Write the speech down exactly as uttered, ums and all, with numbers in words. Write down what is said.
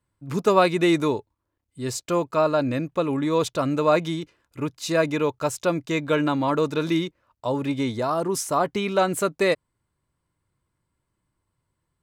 ಅದ್ಭುತ್ವಾಗಿದೆ ಇದು! ಎಷ್ಟೋ ಕಾಲ ನೆನ್ಪಲ್ಲ್ ಉಳ್ಯೋಷ್ಟ್ ಅಂದವಾಗಿ, ರುಚ್ಯಾಗಿರೋ ಕಸ್ಟಮ್ ಕೇಕ್ಗಳ್ನ ಮಾಡೋದ್ರಲ್ಲಿ ಅವ್ರಿಗೆ ಯಾರೂ ಸಾಟಿ ಇಲ್ಲ ಅನ್ಸತ್ತೆ.